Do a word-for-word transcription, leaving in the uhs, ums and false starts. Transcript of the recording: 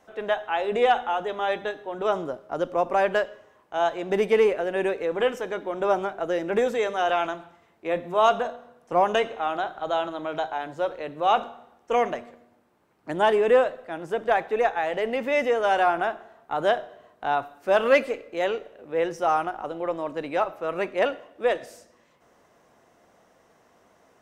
ിൻ്റെ idea ആദ്യമായിട്ട് കൊണ്ടുവന്നത്, അത് പ്രോപ്പറായിട്ട് എംപിരിക്കലി അതിനൊരു എവിഡൻസ് ഒക്കെ കൊണ്ടുവന്ന് അത് ഇൻട്രൊഡ്യൂസ് ചെയ്യുന്ന ആരാണ്? എഡ്വാർഡ് ത്രോണ്ടൈക്ക് ആണ്. അതാണ് നമ്മളുടെ ആൻസർ, എഡ്വാർഡ് ത്രോണ്ടൈക്ക്. എന്നാൽ ഈ ഒരു കൺസെപ്റ്റ് ആക്ച്വലി ഐഡൻറ്റിഫൈ ചെയ്ത ആരാണ്? അത് ഫെഡറിക് എൽ വെൽസ് ആണ്. അതും കൂടെ ഓർത്തിരിക്കുക, ഫെഡറിക് എൽ വെൽസ്.